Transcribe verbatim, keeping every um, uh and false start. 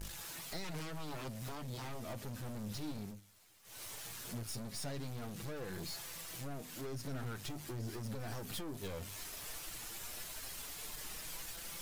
and having a good young up-and-coming team with some exciting young players won't, is going to hurt too, is, is going to help too. Yeah.